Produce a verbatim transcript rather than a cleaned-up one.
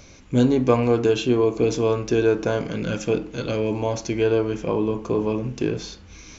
many Bangladeshi workers volunteer their time and effort at our mosques together with our local volunteers